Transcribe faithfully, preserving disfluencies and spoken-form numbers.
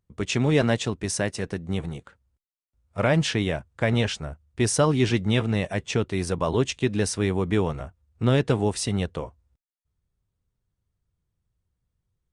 Почему я начал писать этот дневник? Раньше я, конечно, писал ежедневные отчеты из оболочки для своего биона, но это вовсе не то.